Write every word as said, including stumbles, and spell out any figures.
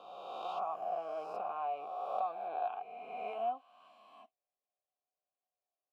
uh, I, uh, you know?